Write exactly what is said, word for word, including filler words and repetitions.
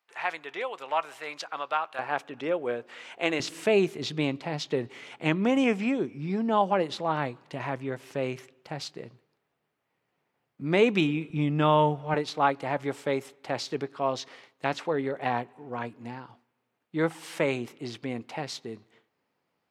having to deal with a lot of the things I'm about to have to deal with. And his faith is being tested. And many of you, you know what it's like to have your faith tested. Maybe you know what it's like to have your faith tested because that's where you're at right now. Your faith is being tested